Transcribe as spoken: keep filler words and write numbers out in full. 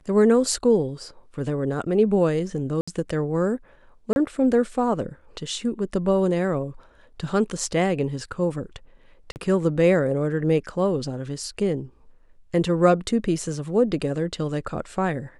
There were no schools, for there were not many boys, and those that there were learned from their father to shoot with the bow and arrow, to hunt the stag in his covert, to kill the bear in order to make clothes out of his skin, and to rub two pieces of wood together till they caught fire.